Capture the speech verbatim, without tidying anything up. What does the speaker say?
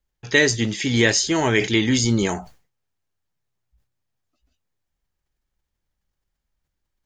Hypothèse d'une filiation avec les Lusignan.